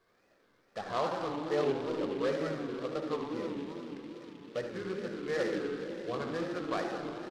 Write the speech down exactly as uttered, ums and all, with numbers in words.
The house was filled with the fragrance of the perfume, but Judas Iscariot, one of his disciples,